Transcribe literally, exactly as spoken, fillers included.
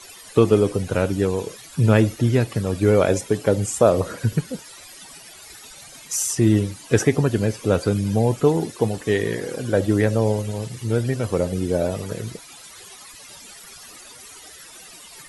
Todo lo contrario, no hay día que no llueva, estoy cansado. Sí, es que como yo me desplazo en moto, como que la lluvia no, no, no es mi mejor amiga.